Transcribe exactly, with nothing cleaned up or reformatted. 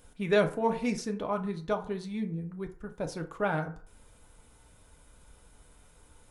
He therefore hastened on his daughter's union with Professor Crabbe.